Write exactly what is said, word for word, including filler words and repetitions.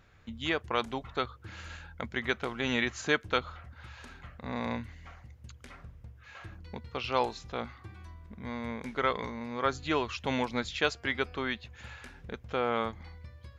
еде, о продуктах, о приготовлении, рецептах. Вот, пожалуйста, раздел «Что можно сейчас приготовить». Это